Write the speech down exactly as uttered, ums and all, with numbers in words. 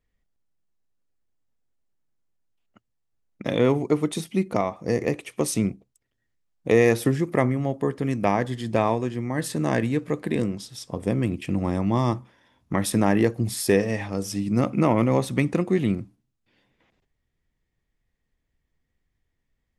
É, Eu, eu vou te explicar. É, é que, tipo assim, é, surgiu para mim uma oportunidade de dar aula de marcenaria para crianças. Obviamente, não é uma marcenaria com serras e. Não, não, é um negócio bem tranquilinho.